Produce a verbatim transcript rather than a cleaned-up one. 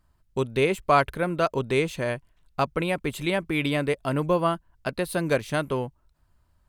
ਉਦੇਸ਼ ਪਾਠਕ੍ਰਮ ਦਾ ਉਦੇਸ਼ ਹੈ ਆਪਣੀਆਂ ਪਿਛਲੀਆਂ ਪੀੜ੍ਹੀਆਂ ਦੇ ਅਨੁਭਵਾਂ ਅਤੇ ਸੰਘਰਸ਼ਾਂ ਤੋਂ